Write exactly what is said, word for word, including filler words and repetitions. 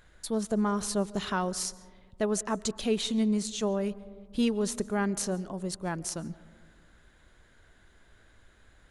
was the master of the house. There was abdication in his joy. He was the grandson of his grandson.